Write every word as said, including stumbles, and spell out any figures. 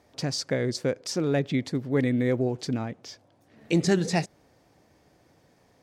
Tesco's that sort of led you to winning the award tonight? In terms of Tesco,